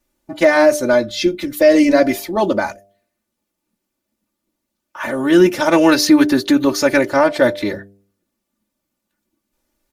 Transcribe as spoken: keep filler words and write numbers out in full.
podcast and I'd shoot confetti and I'd be thrilled about it. I really kind of want to see what this dude looks like in a contract year.